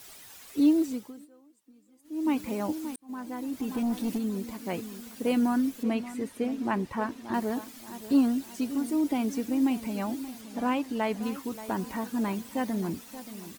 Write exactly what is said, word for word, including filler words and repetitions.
इं जिगुजौ स्निजिस्नि मायथाइयाव समाजारि दैदेनगिरिनि थाखाय रेमन मैगसेसे बान्था आरो इं जिगुजौ दाइनजिब्रै मायथाइयाव राइट लाइभलिहुड बान्था होनाय जादोंमोन।